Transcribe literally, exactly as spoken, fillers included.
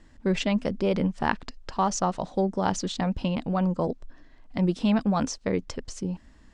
Rushenka did, in fact, toss off a whole glass of champagne at one gulp, and became at once very tipsy.